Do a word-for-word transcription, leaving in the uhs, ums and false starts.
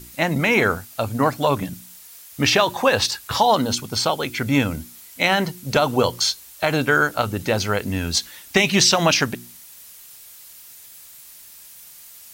and mayor of North Logan, Michelle Quist, columnist with the Salt Lake Tribune, and Doug Wilkes, editor of the Deseret News. Thank you so much for being